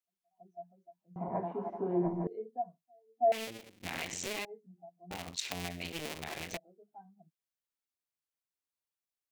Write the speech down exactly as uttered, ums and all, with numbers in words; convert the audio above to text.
还是孙子。马来西亚哦，从来没有马来西亚